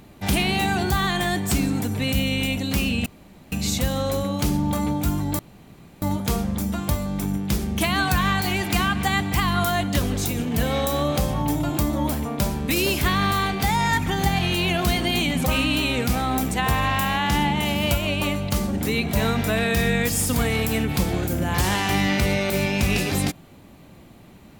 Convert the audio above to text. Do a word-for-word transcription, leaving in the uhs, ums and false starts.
Carolina to the big league show. Cal Riley's got that power, don't you know? Behind the plate with his gear on tight, the big jumper swinging for the light.